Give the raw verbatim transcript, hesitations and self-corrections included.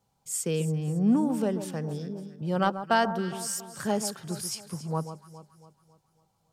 C'est une nouvelle famille. Il n'y en a pas de presque d'aussi pour moi.